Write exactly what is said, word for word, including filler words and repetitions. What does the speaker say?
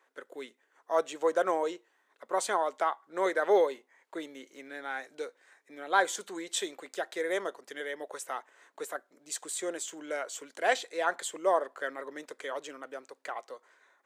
per cui oggi voi da noi, la prossima volta noi da voi, quindi in una, in una live su Twitch in cui chiacchiereremo e continueremo questa, questa discussione sul, sul trash e anche sull'horror, che è un argomento che oggi non abbiamo toccato.